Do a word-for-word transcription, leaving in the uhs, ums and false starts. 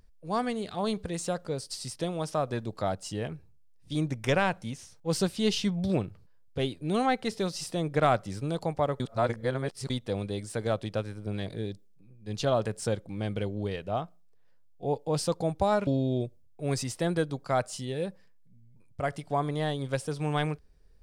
oamenii au impresia că sistemul ăsta de educație, fiind gratis, o să fie și bun. Păi nu numai că este un sistem gratis, nu ne compară cu altele unde există gratuitate din, din celelalte țări cu membre U E, da? O, o să compar cu un sistem de educație, practic oamenii investesc mult mai mult